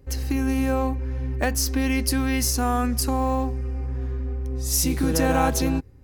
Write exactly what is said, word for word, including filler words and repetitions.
Filio et Spiritui Sancto, sicut erat in